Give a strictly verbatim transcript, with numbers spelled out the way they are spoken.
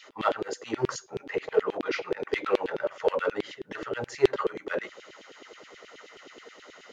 machen es die jüngsten technologischen Entwicklungen erforderlich, differenziertere Überlegungen